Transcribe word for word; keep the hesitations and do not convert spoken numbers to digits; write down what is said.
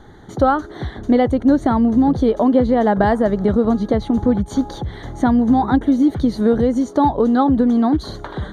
Histoire, mais la techno c'est un mouvement qui est engagé à la base avec des revendications politiques. C'est un mouvement inclusif qui se veut résistant aux normes dominantes.